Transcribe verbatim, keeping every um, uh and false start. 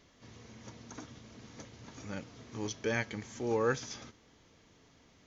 that goes back and forth.